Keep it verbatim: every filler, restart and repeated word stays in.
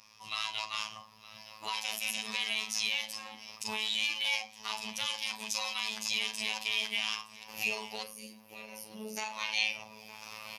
Wacha sisi tupende nchi yetu, tuilinde, hatutaki kuchoma nchi yetu ya Kenya. Viongozi wanazungumza maneno